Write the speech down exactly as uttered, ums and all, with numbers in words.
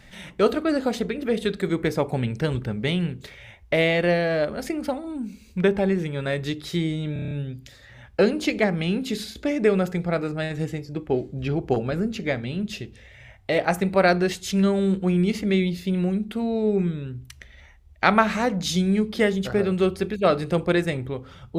Outra coisa que eu achei bem divertido que eu vi o pessoal comentando também era, assim, só um detalhezinho, né? De que hum, antigamente, isso se perdeu nas temporadas mais recentes do Paul, de RuPaul, mas antigamente é, as temporadas tinham um início, meio e fim muito hum, amarradinho que a gente perdeu Aham. nos outros episódios. Então, por exemplo,